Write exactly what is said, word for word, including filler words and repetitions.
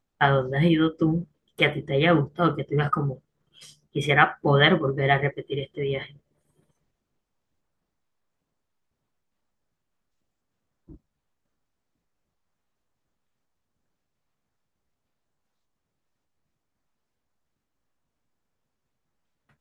¿A dónde has ido tú que a ti te haya gustado, que tú digas como, quisiera poder volver a repetir este viaje?